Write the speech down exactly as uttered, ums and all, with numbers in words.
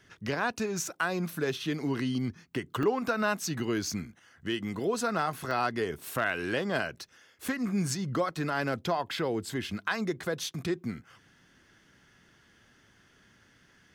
Gratis ein Fläschchen Urin geklonter Nazi-Größen. Wegen großer Nachfrage verlängert. Finden Sie Gott in einer Talkshow zwischen eingequetschten Titten